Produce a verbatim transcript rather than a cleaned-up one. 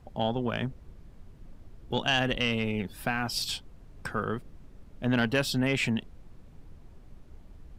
all the way. We'll add a fast curve, and then our destination